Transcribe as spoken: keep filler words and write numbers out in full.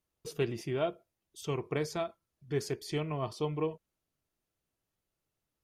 felicidad, sorpresa, decepción o asombro